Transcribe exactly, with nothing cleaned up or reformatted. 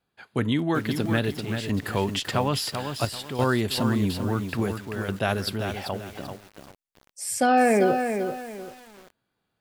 When you work when you as a work meditation, as a meditation coach, coach, tell us, tell us a story of someone you've worked with where that has really helped them. So, so